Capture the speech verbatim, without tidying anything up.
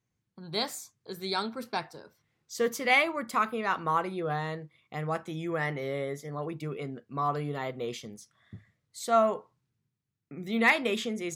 And this is The Young Perspective. So today we're talking about Model U N and what the U N is and what we do in Model United Nations. So the United Nations is